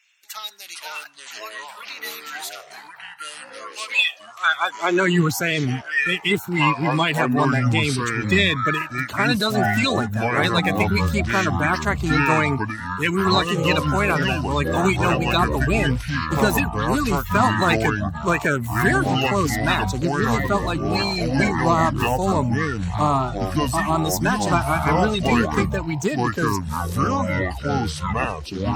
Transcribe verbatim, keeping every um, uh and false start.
time that he got. Pretty dangerous out there. I, I know you were saying if we, we might have won that game, which we did, but it kind of doesn't feel like that, right? Like, I think we keep kind of backtracking and going, yeah, we were lucky to get a point out of that. We're like, oh, wait, no, we got the win. Because it really felt like a, like a very close match. Like, it really felt like we, we robbed Fulham uh, on this match. And I, I really do think that we did because...